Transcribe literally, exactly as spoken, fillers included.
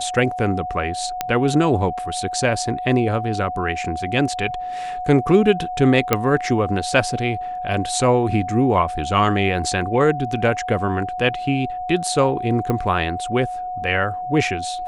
strengthened the place, there was no hope for success in any of his operations against it, concluded to make a virtue of necessity, and so he drew off his army and sent word to the Dutch government that he did so in compliance with their wishes.